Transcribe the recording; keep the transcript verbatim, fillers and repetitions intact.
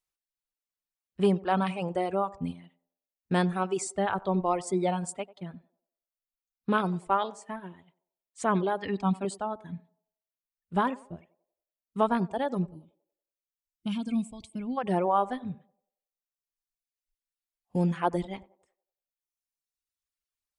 Vimplarna hängde rakt ner, men han visste att de bar siarens tecken. Manfalls här, samlad utanför staden. Varför? Vad väntade de på? Vad hade de fått för order och av vem? Hon hade rätt.